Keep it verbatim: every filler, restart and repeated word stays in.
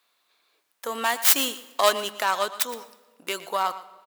tomati or ni carotu beguak